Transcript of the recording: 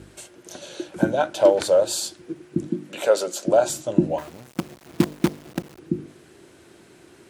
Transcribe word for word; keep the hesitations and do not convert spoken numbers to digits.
And that tells us, because it's less than one,